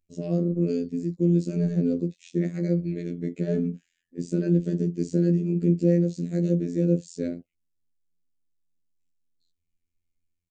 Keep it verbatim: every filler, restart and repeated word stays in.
الأسعار تزيد كل سنة، يعني لو كنت بتشتري حاجة ب بكام السنة اللي فاتت، السنة دي ممكن تلاقي نفس الحاجة بزيادة في السعر.